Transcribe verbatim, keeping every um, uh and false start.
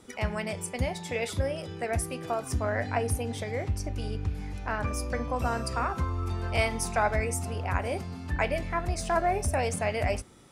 And when it's finished, traditionally the recipe calls for icing sugar to be um, sprinkled on top and strawberries to be added. I didn't have any strawberries, so I decided I